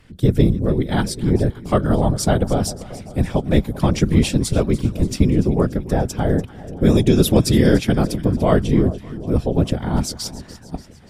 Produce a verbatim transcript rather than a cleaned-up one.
giving, where we ask you to partner alongside of us and help make a contribution so that we can continue the work of Dad's Hired. We only do this once a year, try not to bombard you with a whole bunch of asks.